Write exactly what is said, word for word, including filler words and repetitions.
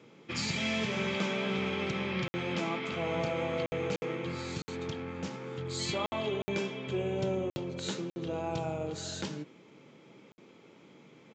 Solid built to last.